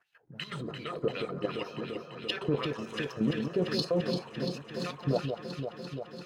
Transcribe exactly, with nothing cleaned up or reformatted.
quatre-vingt-quatorze, sept mille quatre cent dix.